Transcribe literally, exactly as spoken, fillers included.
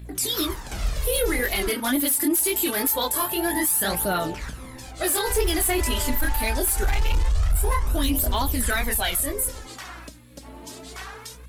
Team, he rear-ended one of his constituents while talking on his cell phone, resulting in a citation for careless driving. Four points off his driver's license.